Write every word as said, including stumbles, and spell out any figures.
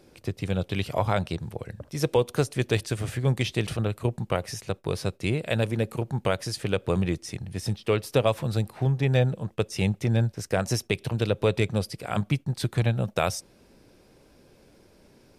die wir natürlich auch angeben wollen. Dieser Podcast wird euch zur Verfügung gestellt von der Gruppenpraxis Labors Punkt at, einer Wiener Gruppenpraxis für Labormedizin. Wir sind stolz darauf, unseren Kundinnen und Patientinnen das ganze Spektrum der Labordiagnostik anbieten zu können und das